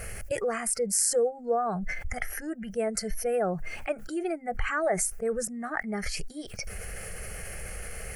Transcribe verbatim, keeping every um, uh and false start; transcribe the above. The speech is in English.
It lasted so long that food began to fail, and even in the palace there was not enough to eat.